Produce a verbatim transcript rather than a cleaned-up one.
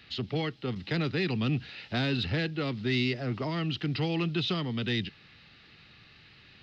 support of Kenneth Adelman as head of the Arms Control and Disarmament Agency.